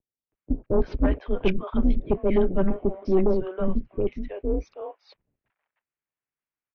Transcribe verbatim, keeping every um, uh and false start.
Des Weiteren sprach er sich gegen die Verbannung homosexueller aus dem Christentum aus.